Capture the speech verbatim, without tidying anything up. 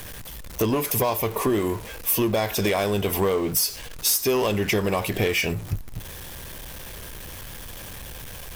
The Luftwaffe crew flew back to the island of Rhodes, still under German occupation.